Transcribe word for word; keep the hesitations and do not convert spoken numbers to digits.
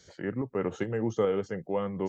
decirlo, pero sí me gusta de vez en cuando